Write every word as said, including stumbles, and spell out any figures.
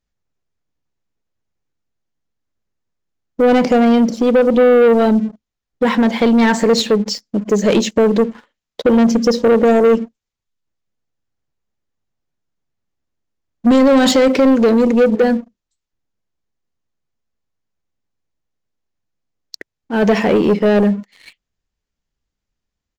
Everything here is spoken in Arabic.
وانا كمان في برضو آم، لأحمد حلمي عسل اسود، ما بتزهقيش برضو طول ما انتي بتتفرجي عليه. ميدو مشاكل جميل جدا. اه ده حقيقي فعلا.